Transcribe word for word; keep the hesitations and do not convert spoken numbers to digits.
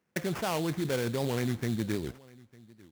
reconcile with you that I don't want anything to do with.